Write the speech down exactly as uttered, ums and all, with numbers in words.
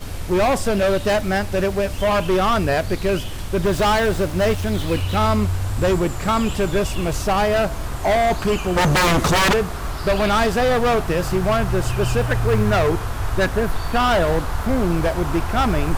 We also know that that meant that it went far beyond that, because the desires of nations would come. They would come to this Messiah. All people would be included. But when Isaiah wrote this, he wanted to specifically note that this child king that would be coming